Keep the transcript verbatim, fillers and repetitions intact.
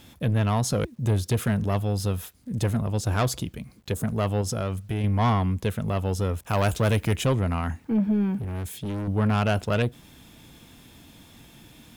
And then also there's different levels of different levels of housekeeping, different levels of being mom, different levels of how athletic your children are. Mm-hmm. You know, if you were not athletic,